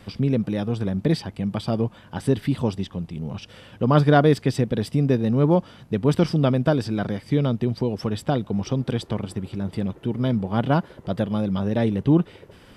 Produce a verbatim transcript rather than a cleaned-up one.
dos mil empleados de la empresa, que han pasado a ser fijos discontinuos. Lo más grave es que se prescinde de nuevo de puestos fundamentales en la reacción ante un fuego forestal, como son tres torres de vigilancia nocturna en Bogarra, Paterna del Madera y Letur,